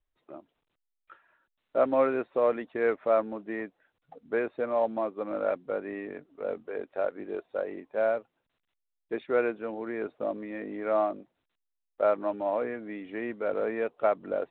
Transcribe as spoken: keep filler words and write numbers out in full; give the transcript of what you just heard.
در مورد سوالی که فرمودید به اسم امام معظم رهبری و به تعبیر صحیح‌تر کشور جمهوری اسلامی ایران برنامه‌های ویژه‌ای برای قبل از